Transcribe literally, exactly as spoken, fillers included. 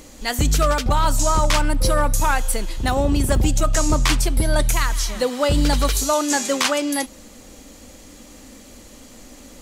Nazichora bars wao wanachora pattern, nawaumiza vichwa kama picha bila caption. The way never flow na the way na